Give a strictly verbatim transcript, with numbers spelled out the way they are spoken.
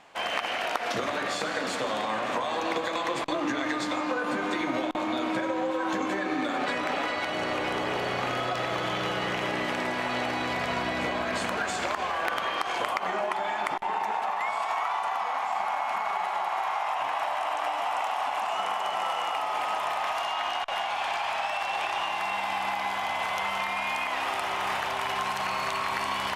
Tonight's second star from the Columbus Blue Jackets, number fifty-one, Fedor Tyutin. Tonight's first star from your Vancouver